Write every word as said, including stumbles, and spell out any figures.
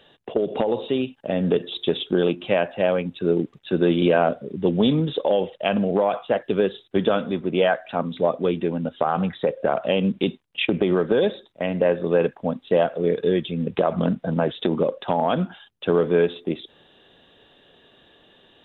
poor policy, and it's just really kowtowing to the to the uh, the whims of animal rights activists who don't live with the outcomes like we do in the farming sector. And it should be reversed. And as the letter points out, we're urging the government, and they've still got time, to reverse this